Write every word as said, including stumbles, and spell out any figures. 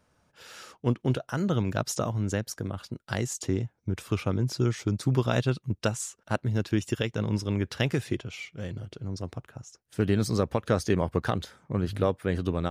Und unter anderem gab es da auch einen selbstgemachten Eistee mit frischer Minze, schön zubereitet. Und das hat mich natürlich direkt an unseren Getränkefetisch erinnert in unserem Podcast. Für den ist unser Podcast eben auch bekannt. Und ich glaube, wenn ich darüber